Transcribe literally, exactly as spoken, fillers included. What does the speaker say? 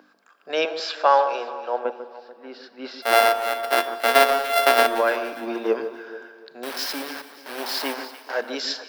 Names found in nominees list this year: Y. William, Nissim Nissim Adis,